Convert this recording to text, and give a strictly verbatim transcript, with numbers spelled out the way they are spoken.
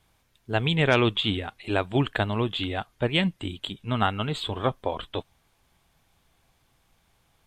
La mineralogia e la vulcanologia per gli antichi non hanno nessun rapporto.